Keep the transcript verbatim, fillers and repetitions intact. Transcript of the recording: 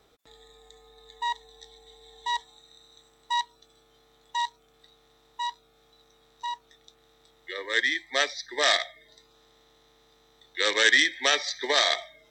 Говорит Москва. Говорит Москва.